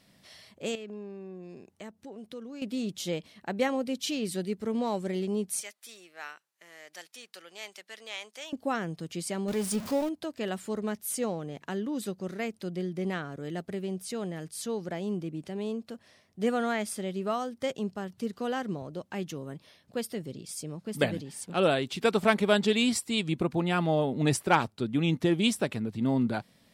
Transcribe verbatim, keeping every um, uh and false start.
E, e appunto lui dice: abbiamo deciso di promuovere l'iniziativa eh, dal titolo Niente per Niente in quanto ci siamo resi conto che la formazione all'uso corretto del denaro e la prevenzione al sovraindebitamento devono essere rivolte in particolar modo ai giovani. Questo è verissimo, questo Bene. è verissimo. Allora, hai citato Franco Evangelisti, vi proponiamo un estratto di un'intervista che è andata in onda